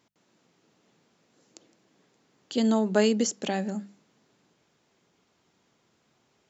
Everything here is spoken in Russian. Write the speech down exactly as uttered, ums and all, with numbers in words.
кино бои без правил